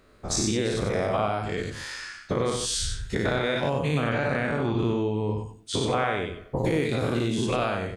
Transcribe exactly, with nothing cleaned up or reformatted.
aksinya seperti apa gitu. Terus kita lihat, oh ini mereka ternyata butuh supply, oke kita kerja di supply.